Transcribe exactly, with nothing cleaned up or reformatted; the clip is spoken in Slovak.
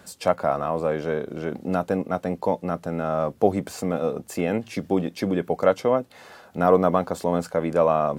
čaká naozaj, že, že na ten, na ten, na ten pohyb cien, či bude, či bude pokračovať. Národná banka Slovenska vydala